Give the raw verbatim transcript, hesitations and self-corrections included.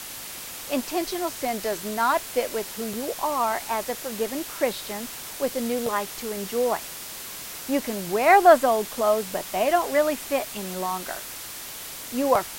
Intentional sin does not fit with who you are as a forgiven Christian with a new life to enjoy. You can wear those old clothes, but they don't really fit any longer. You are